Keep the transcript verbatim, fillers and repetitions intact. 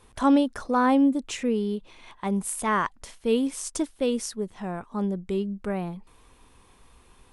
Tommy climbed the tree and sat face to face with her on the big branch.